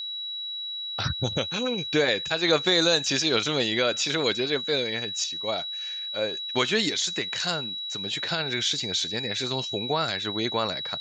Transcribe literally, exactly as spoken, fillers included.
对，他这个悖论其实有这么一个，其实我觉得这个悖论也很奇怪，呃，我觉得也是得看怎么去看这个事情的时间点，是从宏观还是微观来看。